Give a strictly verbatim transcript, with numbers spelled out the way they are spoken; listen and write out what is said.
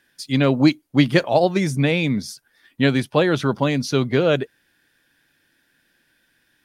You know, we, we get all these names, you know, these players who are playing so good.